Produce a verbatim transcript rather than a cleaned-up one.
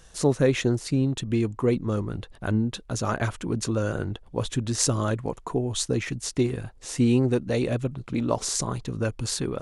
Consultation seemed to be of great moment, and, as I afterwards learned, was to decide what course they should steer, seeing that they evidently lost sight of their pursuer.